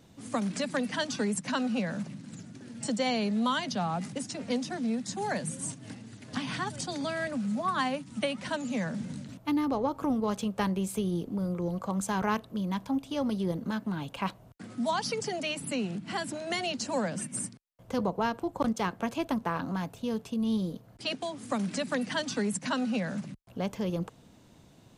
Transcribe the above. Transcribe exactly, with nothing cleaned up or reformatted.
From different countries come here. Today, my job is to interview tourists. I have to learn why they come here. แอนนาบอกว่ากรุงวอชิงตันดีซีเมืองหลวงของสหรัฐมีนักท่องเที่ยวมาเยือนมากมายค่ะ Washington ดี ซี has many tourists. เธอบอกว่าผู้คนจากประเทศต่างๆมาเที่ยวที่นี่ People from different countries come here. และเธอยัง